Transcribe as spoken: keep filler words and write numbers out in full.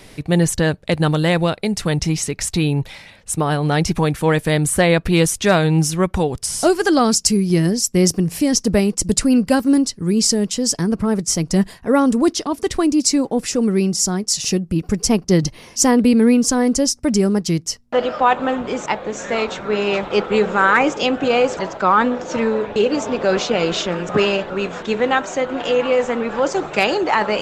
Minister Edna Molewa in twenty sixteen. Smile ninety point four F M Sayer Pierce-Jones reports. Over the last two years, there's been fierce debate between government, researchers and the private sector around which of the twenty-two offshore marine sites should be protected. Sandby marine scientist Pradil Majid. The department is at the stage where it revised M P As. It's gone through various negotiations where we've given up certain areas and we've also gained other